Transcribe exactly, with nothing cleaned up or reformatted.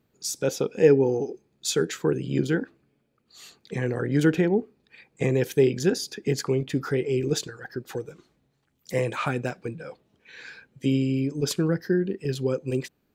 specify, it will search for the user in our user table, and if they exist, it's going to create a listener record for them and hide that window. The listener record is what links